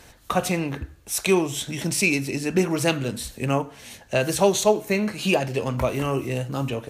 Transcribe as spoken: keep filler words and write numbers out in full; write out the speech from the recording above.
cutting skills, you can see it's, it's a big resemblance, you know. Uh, this whole salt thing, he added it on, but, you know, yeah, no, I'm joking.